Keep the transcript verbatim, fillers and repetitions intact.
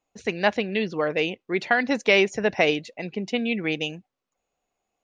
noticing nothing newsworthy, returned his gaze to the page and continued reading.